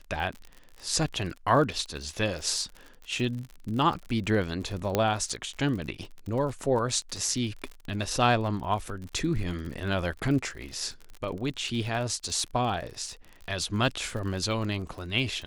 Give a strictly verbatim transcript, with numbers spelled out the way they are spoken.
that such an artist as this should not be driven to the last extremity, nor forced to seek an asylum offered to him in other countries, but which he has despised as much from his own inclination